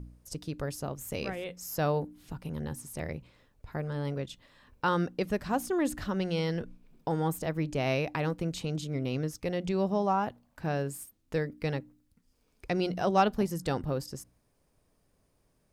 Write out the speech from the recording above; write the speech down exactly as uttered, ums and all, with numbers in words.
to keep ourselves safe. Right. So fucking unnecessary. Pardon my language. Um, if the customer's coming in almost every day, I don't think changing your name is going to do a whole lot because they're going to, I mean, a lot of places don't post a